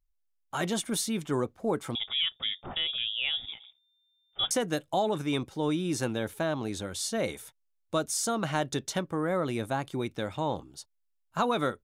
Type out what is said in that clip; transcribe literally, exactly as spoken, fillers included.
I just received a report from... said that all of the employees and their families are safe, but some had to temporarily evacuate their homes. However,